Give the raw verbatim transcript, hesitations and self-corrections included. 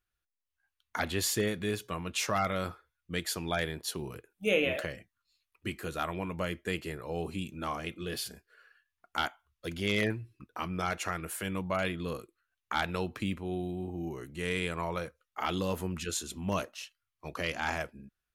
I just said this, but I'm going to try to make some light into it. Yeah, yeah. Okay. Because I don't want nobody thinking, oh, he, no, ain't listen. I, again, I'm not trying to offend nobody. Look, I know people who are gay and all that. I love them just as much. Okay. I have